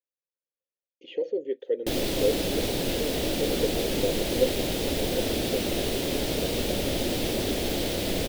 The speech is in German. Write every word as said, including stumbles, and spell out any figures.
Ich hoffe, wir können uns heute